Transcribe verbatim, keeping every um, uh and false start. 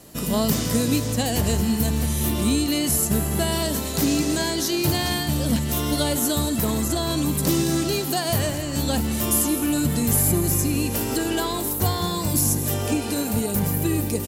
Croque-mitaine, il est ce père imaginaire, présent dans un autre univers, cible des soucis de l'enfance qui deviennent fugues.